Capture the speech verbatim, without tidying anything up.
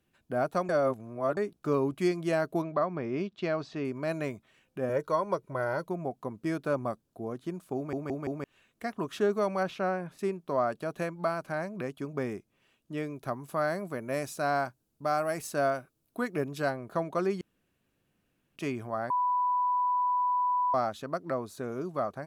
đã thông báo với cựu chuyên gia quân báo Mỹ Chelsea Manning để có mật mã của một computer mật của chính phủ Mỹ. Các luật sư của ông Assange xin tòa cho thêm ba tháng để chuẩn bị, nhưng thẩm phán Vanessa Baraitser quyết định rằng không có lý do trì hoãn. Tòa sẽ bắt đầu xử vào tháng